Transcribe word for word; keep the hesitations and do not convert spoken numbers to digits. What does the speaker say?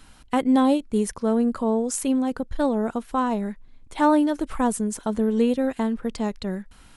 At night, these glowing coals seem like a pillar of fire, telling of the presence of their leader and protector.